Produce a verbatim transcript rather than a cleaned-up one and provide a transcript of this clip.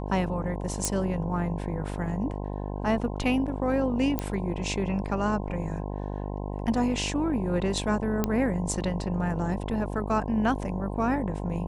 I have ordered the Sicilian wine for your friend. I have obtained the royal leave for you to shoot in Calabria, and I assure you it is rather a rare incident in my life to have forgotten nothing required of me.